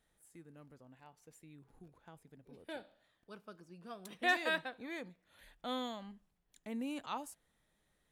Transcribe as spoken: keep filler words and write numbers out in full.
see the numbers on the house to see who house even pull up to. Where the fuck is we going? You hear me? You hear me? Um, and then also,